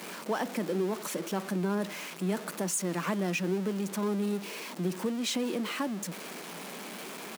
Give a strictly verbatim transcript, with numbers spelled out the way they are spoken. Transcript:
وأكد أن وقف إطلاق النار يقتصر على جنوب الليطاني لكل شيء حد.